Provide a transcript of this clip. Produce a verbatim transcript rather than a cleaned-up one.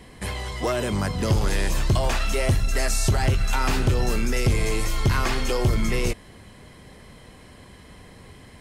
What am I doing? Oh yeah, that's right, I'm doing me, I'm doing me.